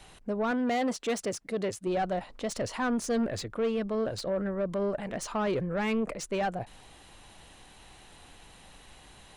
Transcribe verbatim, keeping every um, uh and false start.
The one man is just as good as the other, just as handsome, as agreeable, as honorable, and as high in rank as the other.